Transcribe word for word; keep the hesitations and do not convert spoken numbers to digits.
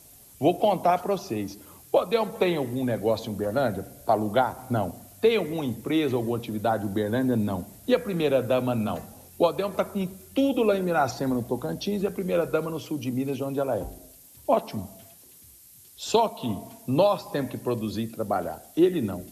Vou contar para vocês. Podemos, tem algum negócio em Uberlândia para alugar? Não. Tem alguma empresa, alguma atividade em Uberlândia? Não. E a primeira-dama? Não. Podemos estar com tudo lá em Miracema, no Tocantins, e a primeira-dama no sul de Minas, de onde ela é. Ótimo. Só que nós temos que produzir e trabalhar. Ele não.